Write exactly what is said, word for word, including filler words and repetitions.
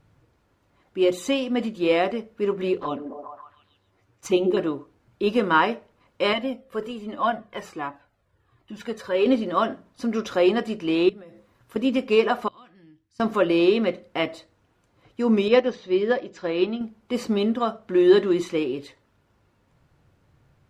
Ved at se med dit hjerte vil du blive ånd. Tænker du, ikke mig, er det, fordi din ånd er slap. Du skal træne din ånd, som du træner dit legeme, fordi det gælder for ånden, som for legemet, at jo mere du sveder i træning, des mindre bløder du i slaget.